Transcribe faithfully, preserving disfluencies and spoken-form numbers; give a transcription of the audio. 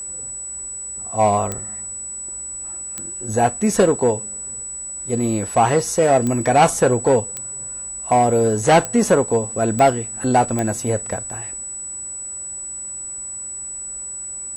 और ज्यादती से रुको, यानी फाहिश से और मुनकरात से रुको और ज्यादती से रुको। वल बागी, अल्लाह तुम्हें नसीहत करता है।